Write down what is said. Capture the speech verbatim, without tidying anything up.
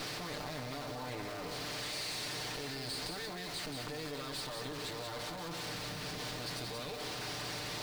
Boy, I am not lying about it. It is three weeks from the day that I started, July fourth is today.